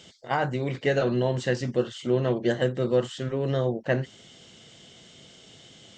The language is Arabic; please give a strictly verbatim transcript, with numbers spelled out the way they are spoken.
قعد يقول كده وان هو مش هيسيب برشلونة وبيحب برشلونة وكان